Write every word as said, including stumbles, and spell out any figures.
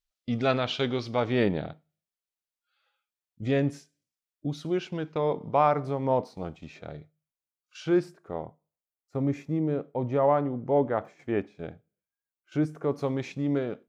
i dla naszego zbawienia. Więc usłyszmy to bardzo mocno dzisiaj. Wszystko, co myślimy o działaniu Boga w świecie, wszystko, co myślimy